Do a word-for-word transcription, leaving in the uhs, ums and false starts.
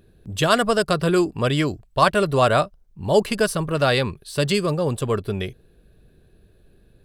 జానపద కథలు మరియు పాటల ద్వారా మౌఖిక సంప్రదాయం సజీవంగా ఉంచబడుతుంది.